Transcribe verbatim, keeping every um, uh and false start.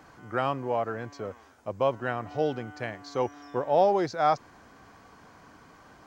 groundwater into above ground holding tanks. So we're always asking